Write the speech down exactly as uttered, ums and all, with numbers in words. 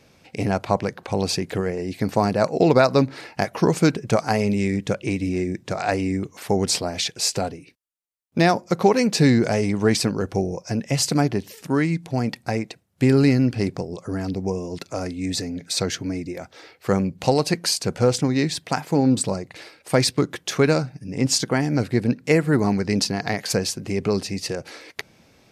in a public policy career. You can find out all about them at crawford.anu.edu.au forward slash study. Now, according to a recent report, an estimated three point eight billion people around the world are using social media. From politics to personal use, platforms like Facebook, Twitter, and Instagram have given everyone with internet access the ability to